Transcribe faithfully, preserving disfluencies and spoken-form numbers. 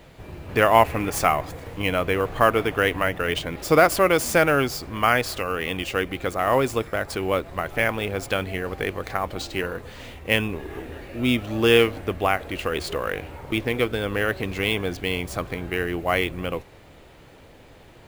they're all from the South. You know, they were part of the Great Migration. So that sort of centers my story in Detroit, because I always look back to what my family has done here, what they've accomplished here, and we've lived the Black Detroit story. We think of the American dream as being something very white and middle